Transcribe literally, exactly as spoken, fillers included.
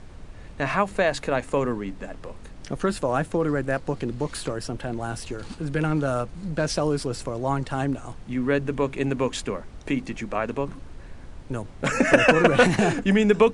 Now, how fast could I photo read that book? Well, first of all, I photo read that book in the bookstore sometime last year. It's been on the bestsellers list for a long time now. You read the book in the bookstore. Pete, did you buy the book? No. You mean the book